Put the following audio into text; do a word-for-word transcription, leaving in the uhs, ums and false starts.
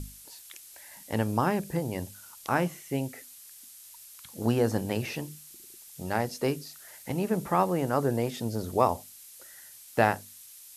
And in my opinion, I think we as a nation, United States, and even probably in other nations as well, that